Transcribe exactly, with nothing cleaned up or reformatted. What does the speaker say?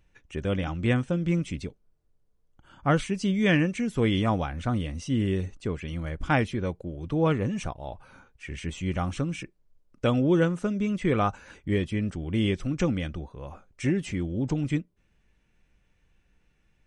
只得两边分兵去救。而实际越人之所以要晚上演戏，就是因为派去的鼓多人少，只是虚张声势。等吴人分兵去了，越军主力从正面渡河，直取吴中军。